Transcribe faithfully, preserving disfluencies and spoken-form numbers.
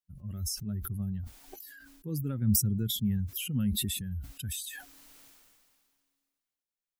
oraz lajkowania. Pozdrawiam serdecznie, trzymajcie się, cześć.